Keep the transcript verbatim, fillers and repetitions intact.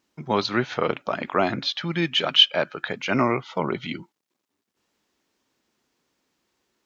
was referred by Grant to the Judge Advocate General for review.